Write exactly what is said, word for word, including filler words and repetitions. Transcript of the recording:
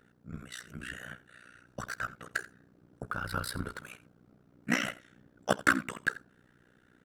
Myslím, že odtamtud. Ukázal jsem do tmy. Ne, odtamtud.